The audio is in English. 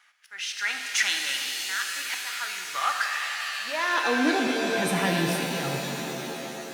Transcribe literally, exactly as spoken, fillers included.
For strength training, not because of how you look? Yeah, a little bit because of how you feel.